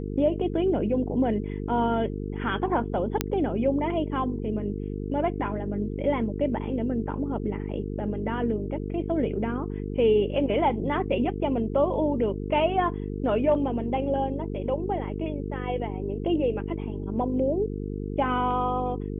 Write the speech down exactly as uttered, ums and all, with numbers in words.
với cái tuyến nội dung của mình, uh, họ có thật sự thích cái nội dung đó hay không, thì mình mới bắt đầu là mình sẽ làm một cái bảng để mình tổng hợp lại và mình đo lường các cái số liệu đó. Thì em nghĩ là nó sẽ giúp cho mình tối ưu được cái uh, nội dung mà mình đăng lên nó sẽ đúng với lại cái insight và những cái gì mà khách hàng họ mong muốn cho